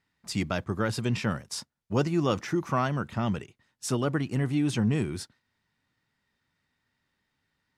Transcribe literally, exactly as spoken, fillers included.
To you by Progressive Insurance. Whether you love true crime or comedy, celebrity interviews or news,